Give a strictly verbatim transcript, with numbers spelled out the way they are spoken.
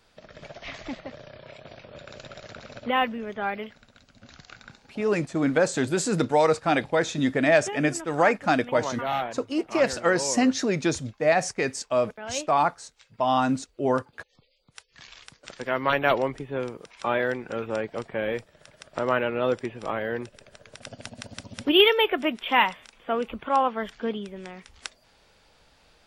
That would be retarded. Appealing to investors. This is the broadest kind of question you can ask, and it's the right kind of question. Oh so E T Fs are essentially just baskets of really? stocks, bonds, or... Like, I mined out one piece of iron, I was like, okay. I mined out another piece of iron. We need to make a big chest, so we can put all of our goodies in there.